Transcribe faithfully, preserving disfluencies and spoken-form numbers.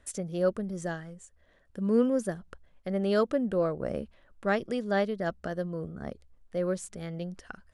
And he opened his eyes. The moon was up, and in the open doorway, brightly lighted up by the moonlight, they were standing Tuck